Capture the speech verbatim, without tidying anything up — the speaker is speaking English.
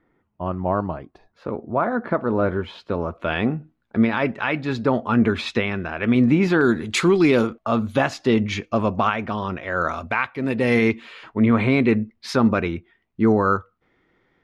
on Marmite. So why are cover letters still a thing? I mean, I I just don't understand that. I mean, these are truly a, a vestige of a bygone era. Back in the day when you handed somebody your